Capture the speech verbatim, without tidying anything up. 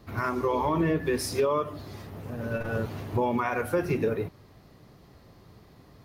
همراهان بسیار با معرفتی داریم.